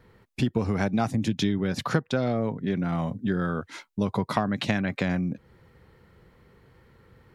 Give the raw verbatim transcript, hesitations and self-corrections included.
people who had nothing to do with crypto, you know, your local car mechanic. And